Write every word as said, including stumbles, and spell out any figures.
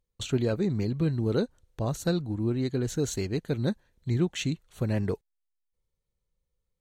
ඔස්ට්‍රේලියාවේ Melbourne නුවර පාසල් ගුරුවරියක ලෙස සේවය කරන නිරුක්ෂි ෆර්නැන්ඩෝ.